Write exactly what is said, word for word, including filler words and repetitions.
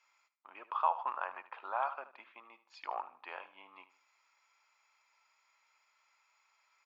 Wir brauchen eine klare Definition derjenigen